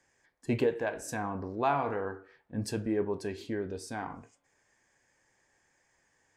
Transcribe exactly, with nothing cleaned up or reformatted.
to get that sound louder and to be able to hear the sound.